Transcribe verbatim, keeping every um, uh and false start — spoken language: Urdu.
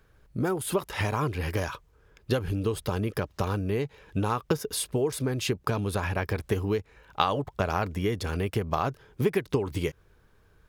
میں اس وقت حیران رہ گیا جب ہندوستانی کپتان نے ناقص اسپورٹس مین شپ کا مظاہرہ کرتے ہوئے آؤٹ قرار دیے جانے کے بعد وکٹ توڑ دیے۔